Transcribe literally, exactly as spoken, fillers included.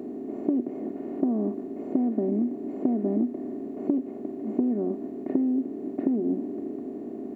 six four seven seven six zero three three.